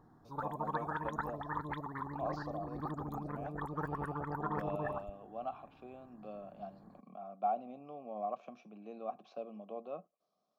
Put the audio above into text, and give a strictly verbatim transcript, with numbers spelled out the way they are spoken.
مأثر عليا جدا من زمان. و... وانا حرفيا ب... يعني م- بعاني منه وما بعرفش امشي بالليل لوحدي بسبب الموضوع ده.